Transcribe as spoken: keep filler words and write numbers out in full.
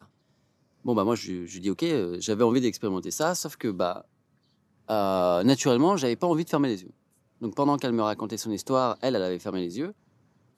Bon, bah moi, je, je lui dis, OK, euh, j'avais envie d'expérimenter ça, sauf que, bah, euh, naturellement, j'avais pas envie de fermer les yeux. Donc, pendant qu'elle me racontait son histoire, elle, elle avait fermé les yeux.